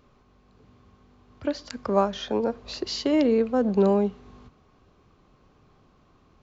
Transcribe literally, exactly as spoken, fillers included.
простоквашино все серии в одной